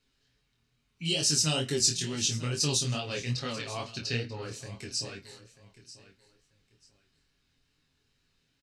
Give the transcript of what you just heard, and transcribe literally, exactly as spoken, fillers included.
Yes, it's not a good situation, but it's also not like entirely off the table. I think it's like